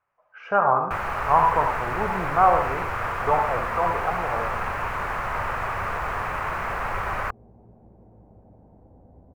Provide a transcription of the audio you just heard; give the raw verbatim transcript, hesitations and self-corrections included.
Sharon rencontre Woody Mahoney dont elle tombe amoureuse.